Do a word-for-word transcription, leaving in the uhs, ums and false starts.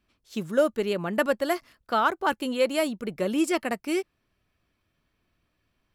இவ்ளோ பெரிய மண்டபத்துல கார் பார்க்கிங் ஏரியா இப்படி கலீஜா கிடக்கு.